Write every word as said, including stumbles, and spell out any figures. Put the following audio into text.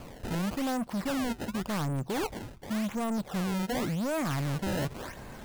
단순한 구성 목표가 아니고 공부한 과목과 이해 안에서